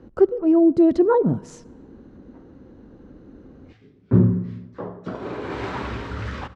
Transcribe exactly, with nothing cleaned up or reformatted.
Couldn't we all do it among us?